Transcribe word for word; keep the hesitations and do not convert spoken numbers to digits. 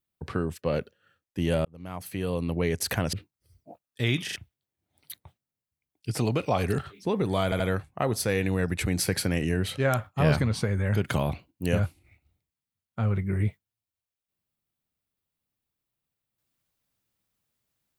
proof, but the uh, the mouthfeel and the way it's kind of aged, it's a little bit lighter. It's a little bit lighter. I would say anywhere between six and eight years. Yeah, I yeah. was going to say there. Good call. Yeah. yeah, I would agree.